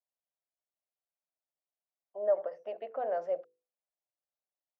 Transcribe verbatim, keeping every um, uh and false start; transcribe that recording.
No, pues típico, no sé.